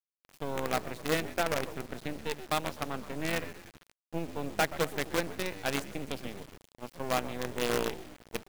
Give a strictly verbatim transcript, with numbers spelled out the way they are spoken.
la presidenta, lo ha dicho el presidente, vamos a mantener un contacto frecuente a distintos niveles, no solo a nivel de, de